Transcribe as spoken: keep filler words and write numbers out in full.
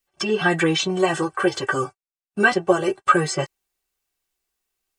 Dehydration level critical. Metabolic process.